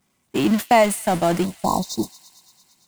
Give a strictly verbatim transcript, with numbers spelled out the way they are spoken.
én felszabadítási